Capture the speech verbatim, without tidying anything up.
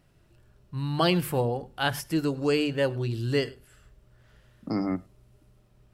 mindful as to the way that we live. Mm-hmm.